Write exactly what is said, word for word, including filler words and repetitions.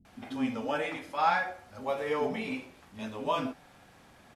between the one eighty-five and what they owe me and the one